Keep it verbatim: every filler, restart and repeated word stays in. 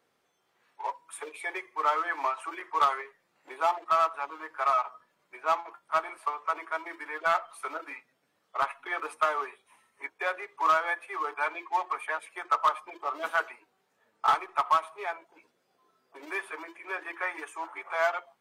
शैक्षणिक पुरावे, महसुली पुरावे, निजाम काळात झालेले करार, निजामकालीन संस्थानिकांनी दिलेल्या सनदी, राष्ट्रीय दस्तावेज इत्यादी पुराव्याची वैधानिक व प्रशासकीय तपासणी करण्यासाठी आणि तपासणी अंती शिंदे समितीने जे काही एसओपी तयार